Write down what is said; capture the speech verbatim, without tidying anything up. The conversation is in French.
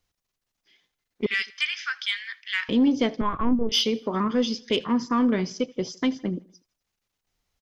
Le Telefunken l'a immédiatement embauché pour enregistrer ensemble un cycle symphonique.